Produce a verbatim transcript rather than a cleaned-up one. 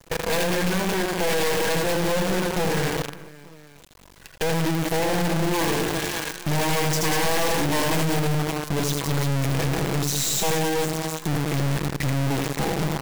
was clean, and it was so